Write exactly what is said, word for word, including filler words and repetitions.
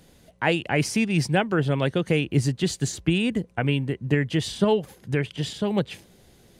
I, I see these numbers and I'm like, okay, is it just the speed? I mean, they're just so there's just so much